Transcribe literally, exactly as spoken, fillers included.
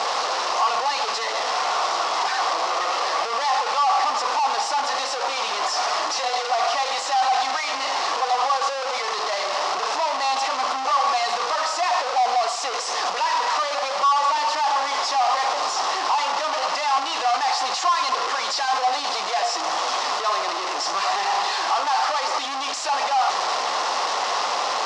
on a blanket jacket. The wrath of God comes upon the sons of disobedience. Jay, you're like, hey, you sound like you're reading it. Well, I was earlier today. The flow man's coming from Romance. The verse after one one six. But I can pray with bars. I ain't trying to reach y'all records. I ain't dumbing it down neither. I'm actually trying to preach. I'm going to leave you guessing. Y'all ain't going to get this. I'm not Christ, the unique Son of God.